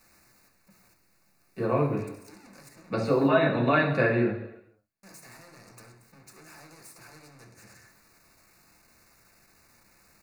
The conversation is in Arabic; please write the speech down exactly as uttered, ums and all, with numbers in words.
يا راجل، بس اونلاين اونلاين تقريبا. استحالة، انت بتقول حاجة استحالة جدا.